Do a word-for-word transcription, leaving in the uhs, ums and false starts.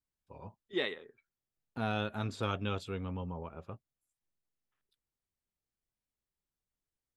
for. Yeah, yeah, yeah. Uh, and so I'd know to ring my mum or whatever.